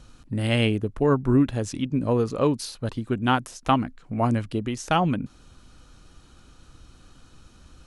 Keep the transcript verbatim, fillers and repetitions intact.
Nay, the poor brute has eaten all his oats, but he could not stomach one of Gibbey's salmon.